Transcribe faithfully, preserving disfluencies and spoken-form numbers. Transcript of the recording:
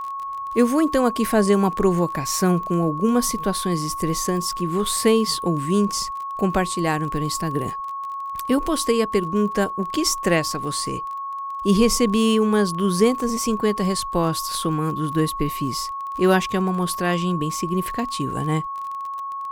Eu vou então aqui fazer uma provocação com algumas situações estressantes que vocês, ouvintes, compartilharam pelo Instagram. Eu postei a pergunta "O que estressa você?" e recebi umas duzentas e cinquenta respostas somando os dois perfis. Eu acho que é uma amostragem bem significativa, né?